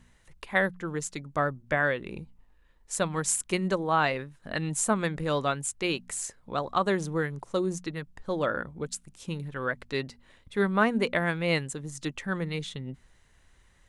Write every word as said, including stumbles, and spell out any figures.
with characteristic barbarity. Some were skinned alive, and some impaled on stakes, while others were enclosed in a pillar which the king had erected to remind the Arameans of his determination.